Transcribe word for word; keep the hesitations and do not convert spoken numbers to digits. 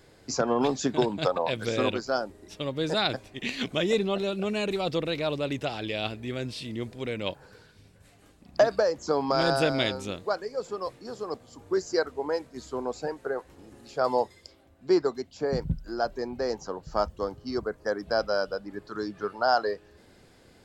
non si contano, sono pesanti. Sono pesanti. Ma ieri non, non è arrivato il regalo dall'Italia di Mancini, oppure no? Eh beh, insomma, mezza e mezza. Guarda, io sono, io sono su questi argomenti sono sempre, diciamo, vedo che c'è la tendenza, l'ho fatto anch'io per carità da, da direttore di giornale,